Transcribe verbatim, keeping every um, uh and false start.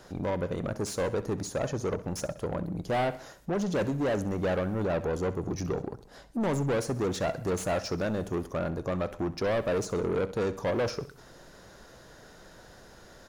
ما به قیمت ثابت بیست و هشت هزار و پانصد تومانی میکرد، موج جدیدی از نگرانی رو در بازار به وجود آورد. این موضوع باعث دلسرد شدن تولید کنندگان و تجار برای صادرات کالا شد.